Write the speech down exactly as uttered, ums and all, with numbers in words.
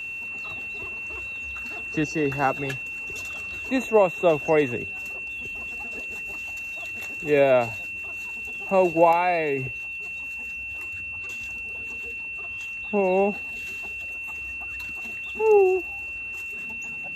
Jesse, help me. This rod's so crazy. Yeah. Oh, why? Oh. Oh.